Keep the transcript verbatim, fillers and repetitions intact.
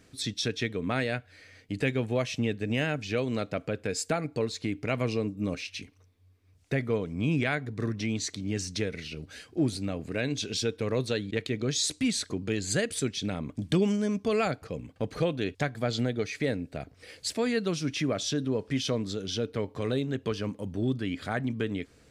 trzeciego maja i tego właśnie dnia wziął na tapetę stan polskiej praworządności. Tego nijak Brudziński nie zdzierżył. Uznał wręcz, że to rodzaj jakiegoś spisku, by zepsuć nam, dumnym Polakom, obchody tak ważnego święta. Swoje dorzuciła Szydło, pisząc, że to kolejny poziom obłudy i hańby, niech